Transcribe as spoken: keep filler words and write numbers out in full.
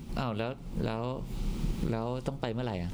อ้าวแล้วแล้วแล้วต้องไปเมื่อไหร่อ่ะ